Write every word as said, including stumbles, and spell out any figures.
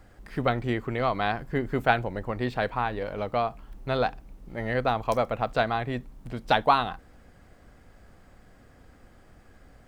คือบางทีคุณนึกออกไหมคือคือแฟนผมเป็นคนที่ใช้ผ้าเยอะแล้วก็นั่นแหละอย่างไรก็ตามเขาแบบประทับใจมากที่ใจกว้างอ่ะ